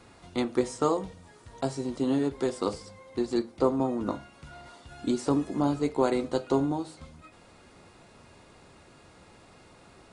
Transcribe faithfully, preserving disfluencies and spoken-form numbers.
Empezó a sesenta y nueve pesos desde el tomo uno y son más de cuarenta tomos